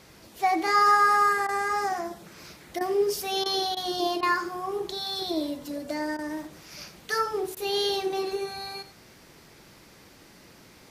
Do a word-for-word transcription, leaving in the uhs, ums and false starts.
सदा तुमसे न होंगी जुदा, तुमसे मिल